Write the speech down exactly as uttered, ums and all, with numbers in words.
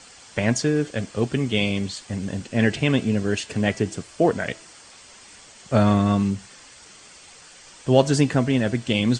expansive and open games and an entertainment universe connected to Fortnite. Um, the Walt Disney Company and Epic Games